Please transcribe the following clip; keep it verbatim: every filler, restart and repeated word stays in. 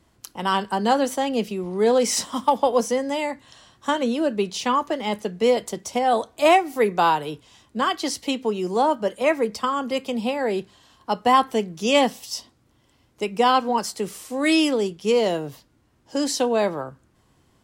And I, another thing, if you really saw what was in there, honey, you would be chomping at the bit to tell everybody, not just people you love, but every Tom, Dick, and Harry about the gift that God wants to freely give whosoever.